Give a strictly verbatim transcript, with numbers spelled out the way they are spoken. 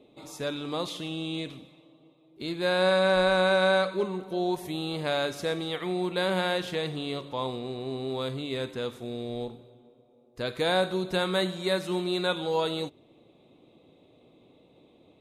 بئس المصير إذا ألقوا فيها سمعوا لها شهيقا وهي تفور تكاد تميز من الغيظ